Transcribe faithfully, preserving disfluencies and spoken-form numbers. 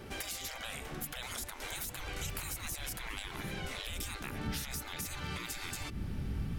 Тысячи рублей в Приморском, Невском и Краснозерском районах. Легенда шесть ноль семь один один.